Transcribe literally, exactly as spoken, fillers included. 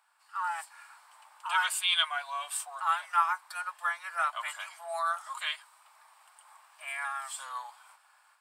I, you have I, a Athena, my love, for me. I'm not going to bring it up okay. anymore. Okay. And... So...